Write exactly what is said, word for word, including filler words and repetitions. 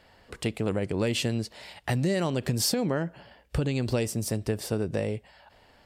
particular regulations. And then on the consumer, putting in place incentives so that they